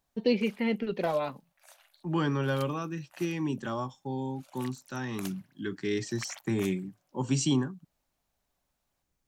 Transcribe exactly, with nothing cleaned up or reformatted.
¿Tú hiciste en tu trabajo? Bueno, la verdad es que mi trabajo consta en lo que es este oficina.